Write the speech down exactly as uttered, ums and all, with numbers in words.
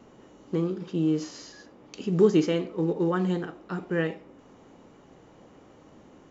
then he's he both his hand one hand up right